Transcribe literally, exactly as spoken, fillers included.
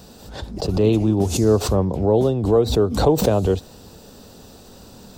Today we will hear from Roland Grosser co-founder